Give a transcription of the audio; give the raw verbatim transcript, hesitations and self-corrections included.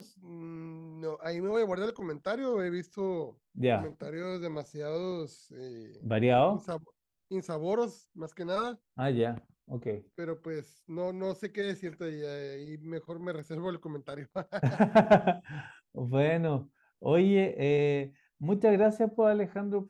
No, ahí me voy a guardar el comentario. He visto yeah. comentarios demasiados eh, variados, insab insaboros, más que nada. Ah, ya, yeah. ok. Pero pues no, no sé qué decirte y, y mejor me reservo el comentario. Bueno, oye, eh, muchas gracias, pues, Alejandro,